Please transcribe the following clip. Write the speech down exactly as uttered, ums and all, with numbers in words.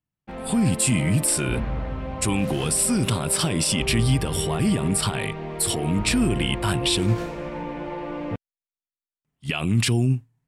汇聚于此，中国四大菜系之一的淮扬菜从这里诞生。扬州